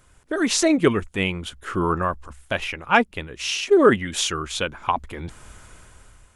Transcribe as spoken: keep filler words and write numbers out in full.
Very singular things occur in our profession, I can assure you, sir, said Hopkins.